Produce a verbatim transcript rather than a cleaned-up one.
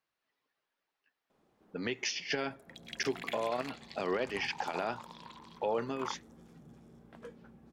The mixture took on a reddish color, almost